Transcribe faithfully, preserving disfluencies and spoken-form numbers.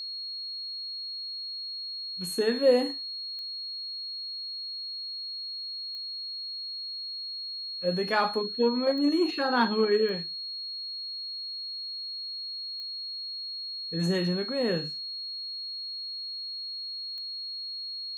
Você vê. É, daqui a pouco o povo vai me linchar na rua aí, ué. Eles Regina eu conheço.